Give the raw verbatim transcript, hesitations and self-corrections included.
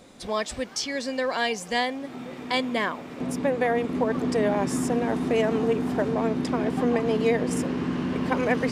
To watch with tears in their eyes then and now. It's been very important to us and our family for a long time, for many years. We come every